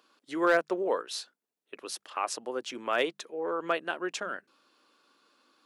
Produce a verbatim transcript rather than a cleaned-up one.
You were at the wars. It was possible that you might or might not return.